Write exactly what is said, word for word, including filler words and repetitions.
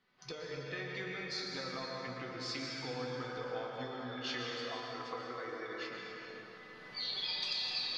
The integuments develop into the seed coat when the ovule matures after fertilization.